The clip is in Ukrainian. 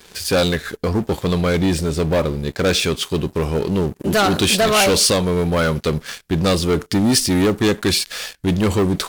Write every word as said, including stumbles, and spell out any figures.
в соціальних групах воно має різне забарвлення. Краще от сходу про, ну, да, уточнити, що саме ми маємо там під назвою активістів. Я б якось від нього відходив.